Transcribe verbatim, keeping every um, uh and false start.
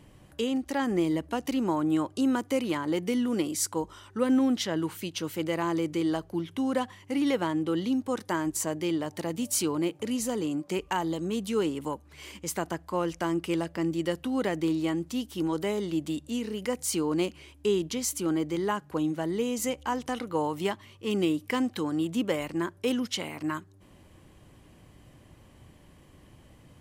Entra nel patrimonio immateriale dell'UNESCO, lo annuncia l'Ufficio federale della cultura, rilevando l'importanza della tradizione risalente al Medioevo. È stata accolta anche la candidatura degli antichi modelli di irrigazione e gestione dell'acqua in Vallese, Alta Argovia e nei cantoni di Berna e Lucerna.